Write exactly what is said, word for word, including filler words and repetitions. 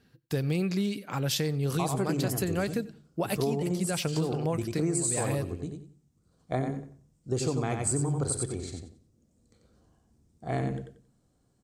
ده مينلي علشان يغيظ مانشستر يونايتد، واكيد اكيد عشان جزء الماركتنج والمبيعات. and they show maximum precipitation and